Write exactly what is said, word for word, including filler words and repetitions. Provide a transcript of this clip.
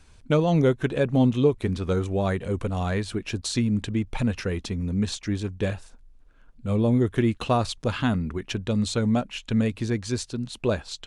No longer could Edmond look into those wide open eyes which had seemed to be penetrating the mysteries of death. No longer could he clasp the hand which had done so much to make his existence blessed.